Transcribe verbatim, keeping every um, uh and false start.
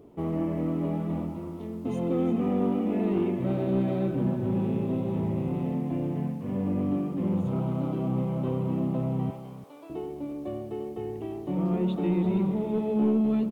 तेरी हो